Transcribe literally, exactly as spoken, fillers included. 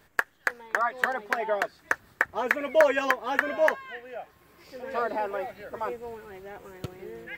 All right, turn and play, girls. Eyes on the ball, yellow. Eyes on the ball. Turn, Henley. Come on.